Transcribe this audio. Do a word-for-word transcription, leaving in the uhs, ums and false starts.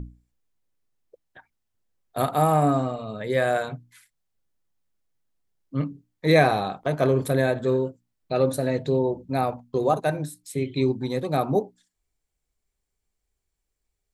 Ah, ah, ya. Mm, iya, kan kalau misalnya itu kalau misalnya itu nggak keluar kan si Q B-nya itu ngamuk,